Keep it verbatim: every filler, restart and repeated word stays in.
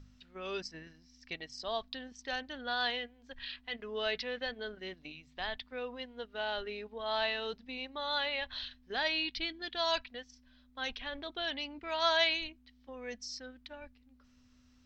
Roses, skin is soft as dandelions, and whiter than the lilies that grow in the valley wild. Be my light in the darkness, my candle burning bright, for it's so dark and cold.